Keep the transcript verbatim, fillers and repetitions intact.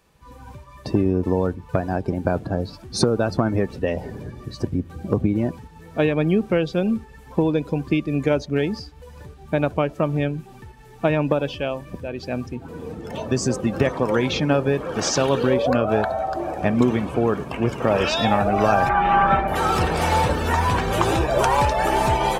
to the Lord by not getting baptized. So that's why I'm here today, is to be obedient. I am a new person, whole and complete in God's grace, and apart from Him, I am but a shell that is empty. This is the declaration of it, the celebration of it, and moving forward with Christ in our new life.